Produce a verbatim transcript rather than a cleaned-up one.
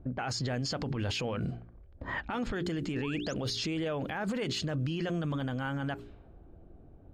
taas dyan sa populasyon. Ang fertility rate ng Australia ang average na bilang ng mga nanganganak